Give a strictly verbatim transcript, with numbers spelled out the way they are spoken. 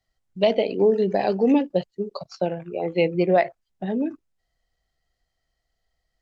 بدأ يقول بقى جمل بس مكسرة، يعني زي دلوقتي، فاهمة؟